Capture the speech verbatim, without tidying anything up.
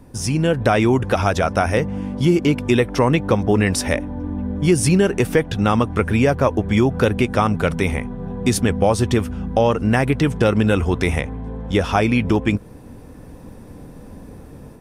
Zener diode कहा जाता है। यह एक इलेक्ट्रॉनिक कंपोनेंट्स है। ये जीनर इफेक्ट नामक प्रक्रिया का उपयोग करके काम करते हैं। इसमें पॉजिटिव और नेगेटिव टर्मिनल होते हैं। यह हाईली डोपिंग